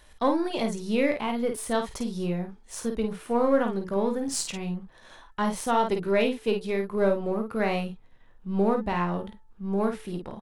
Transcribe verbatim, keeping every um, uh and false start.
Only as year added itself to year, slipping forward on the golden stream, I saw the gray figure grow more gray, more bowed, more feeble.